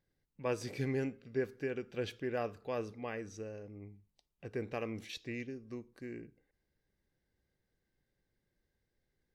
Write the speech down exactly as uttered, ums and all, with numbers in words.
basicamente devo ter transpirado quase mais a, a tentar me vestir do que